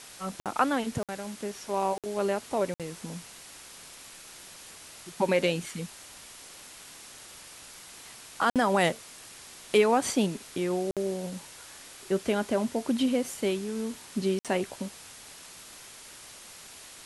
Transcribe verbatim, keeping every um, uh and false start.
Ah, tá. Ah, não, então era um pessoal aleatório mesmo. O palmeirense. Ah, não, é. Eu, assim, eu. Eu tenho até um pouco de receio de sair com.